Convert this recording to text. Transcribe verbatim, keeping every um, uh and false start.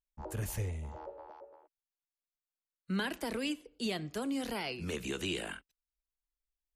trece. Marta Ruiz y Antonio Ray. Mediodía.